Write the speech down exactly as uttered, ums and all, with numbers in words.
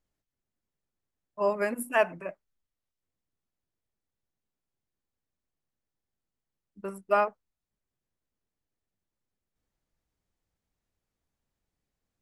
وبنصدق. بالظبط.